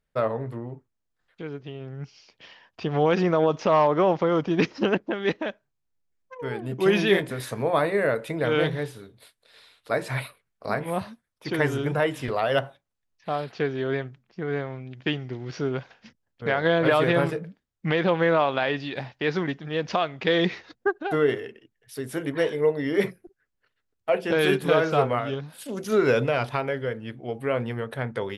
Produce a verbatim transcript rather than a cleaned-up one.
彩虹图，就是挺挺魔性的。我操，我跟我朋友天天在那边对你听一遍微信，这什么玩意儿啊？听两遍对，开始来财来，妈，就开始跟确实他一起来了。他确实有点有点病毒似的，两个对，人而且他现聊天没头没脑来一句，哎，别墅里面唱 K，对水池里面银龙鱼，而且最主太太要是什么？傻逼了。复制人呐、他那个你我不知道你有没有看抖音。